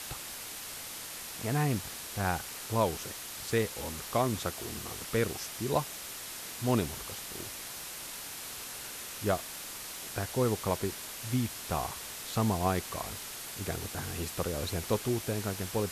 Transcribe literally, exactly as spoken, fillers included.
totta. Ja näin tämä lause, se on kansakunnan perustila, monimutkaistuu. Ja tämä Koivukkalapi viittaa samaan aikaan ikään kuin tähän historialliseen totuuteen, kaiken politiikan